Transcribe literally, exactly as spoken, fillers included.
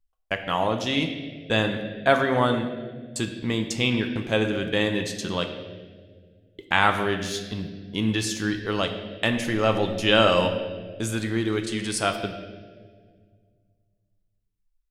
technology, then everyone, to maintain your competitive advantage to like average in industry or like entry level Joe is the degree to which you just have to